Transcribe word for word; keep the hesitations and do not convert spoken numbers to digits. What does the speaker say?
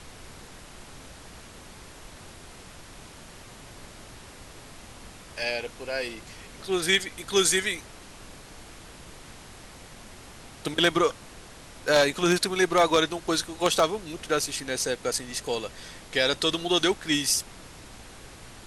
Era por aí. Inclusive, inclusive, tu me lembrou, é, inclusive tu me lembrou agora de uma coisa que eu gostava muito de assistir nessa época assim de escola, que era Todo Mundo Odeia o Chris.